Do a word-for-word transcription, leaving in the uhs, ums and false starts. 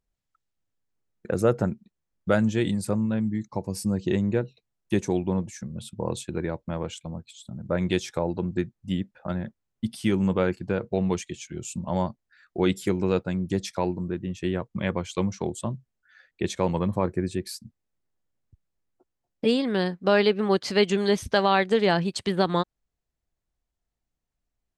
Ya zaten bence insanın en büyük kafasındaki engel geç olduğunu düşünmesi bazı şeyleri yapmaya başlamak için. Hani ben geç kaldım de, deyip hani iki yılını belki de bomboş geçiriyorsun ama o iki yılda zaten geç kaldım dediğin şeyi yapmaya başlamış olsan geç kalmadığını fark edeceksin. Değil mi? Böyle bir motive cümlesi de vardır ya, hiçbir zaman